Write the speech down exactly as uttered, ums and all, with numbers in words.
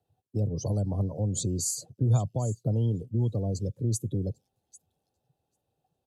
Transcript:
Jerusalemhan on siis pyhä paikka niin juutalaisille kristityille